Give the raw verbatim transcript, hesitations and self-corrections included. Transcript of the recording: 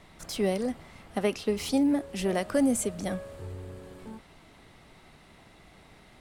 Virtuelle avec le film Je la connaissais bien.